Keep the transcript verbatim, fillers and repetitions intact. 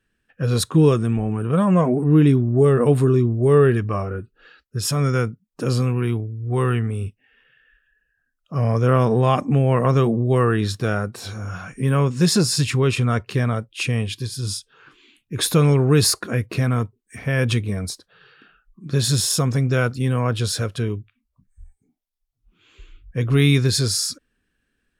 as a school at the moment, but I'm not really wor- overly worried about it. There's something that doesn't really worry me. Uh, there are a lot more other worries that, uh, you know, this is a situation I cannot change. This is external risk I cannot hedge against. This is something that, you know, I just have to agree. This is